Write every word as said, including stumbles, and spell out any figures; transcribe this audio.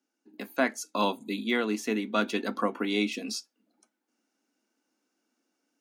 Effects of the yearly city budget appropriations.